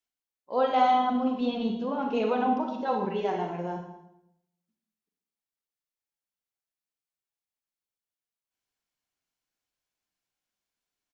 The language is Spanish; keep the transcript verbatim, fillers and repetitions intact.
Hola, muy bien. ¿Y tú? Aunque bueno, un poquito aburrida, la verdad.